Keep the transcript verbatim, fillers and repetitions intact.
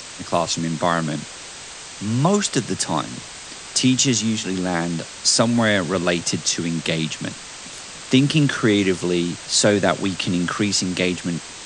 the classroom environment. Most of the time, teachers usually land somewhere related to engagement. Thinking creatively so that we can increase engagement